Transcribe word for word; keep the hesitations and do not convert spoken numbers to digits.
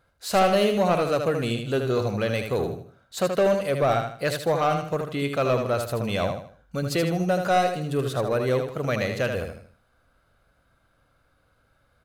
सानै महाराजाफोरनि लोगो हमलायनायखौ सतौन एबा एस्फहान फर्टी कालम राजथावनियाव मोनसे मुंदांखा इन्जुर सावगारियाव फोरमायनाय जादों।